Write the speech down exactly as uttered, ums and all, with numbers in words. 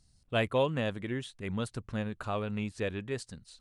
Like all navigators, they must have planted colonies at a distance.